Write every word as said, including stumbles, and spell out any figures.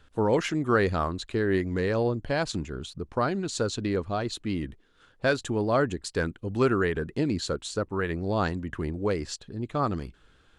For ocean greyhounds carrying mail and passengers, the prime necessity of high speed has to a large extent obliterated any such separating line between waste and economy.